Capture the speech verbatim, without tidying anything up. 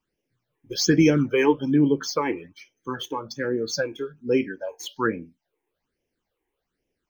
The city unveiled the new-look signage, first Ontario Centre, later that spring.